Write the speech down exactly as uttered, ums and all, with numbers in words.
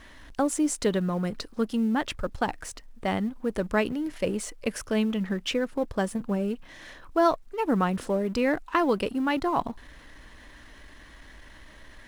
Elsie stood a moment, looking much perplexed, then, with a brightening face, exclaimed in her cheerful, pleasant way, "Well, never mind, Flora dear, I will get you my doll."